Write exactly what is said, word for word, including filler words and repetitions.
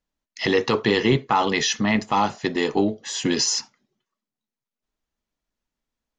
Elle est opérée par les chemins de fer fédéraux suisses.